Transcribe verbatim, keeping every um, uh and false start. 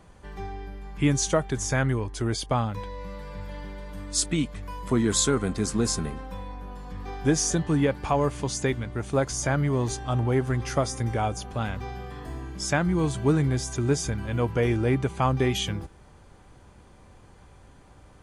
He instructed Samuel to respond. "Speak, for your servant is listening." This simple yet powerful statement reflects Samuel's unwavering trust in God's plan. Samuel's willingness to listen and obey laid the foundation